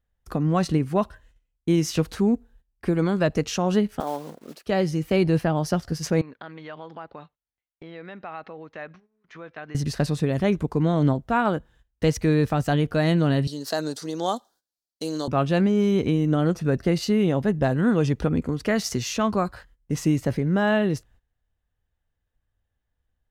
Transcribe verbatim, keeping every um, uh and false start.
comme moi je les vois, et surtout que le monde va peut-être changer. Enfin, en, en tout cas, j'essaye de faire en sorte que ce soit une, un meilleur endroit, quoi. Et euh, même par rapport au tabou, tu vois, faire des illustrations sur les règles, pour comment on en parle, parce que ça arrive quand même dans la vie d'une femme tous les mois, et on n'en parle jamais, et normalement tu dois te cacher, et en fait, bah non, moi j'ai peur mais qu'on se cache, c'est chiant, quoi. Et c'est, ça fait mal.